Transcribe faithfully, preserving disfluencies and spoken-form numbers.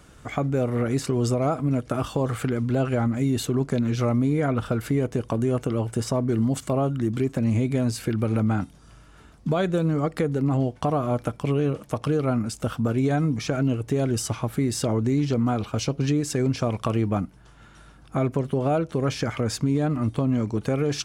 يحذر رئيس الوزراء من التأخر في الإبلاغ عن أي سلوك إجرامي على خلفية قضية الاغتصاب المفترض لبريتاني هيغنز في البرلمان. بايدن يؤكد أنه قرأ تقرير تقريرا استخباريا بشأن اغتيال الصحفي السعودي جمال خاشقجي سينشر قريبا. البرتغال ترشح رسميا أنطونيو غوتيريش